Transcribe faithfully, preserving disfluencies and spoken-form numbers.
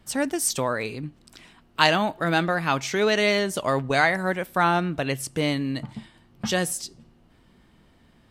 heard this story. I don't remember how true it is or where I heard it from, but it's been just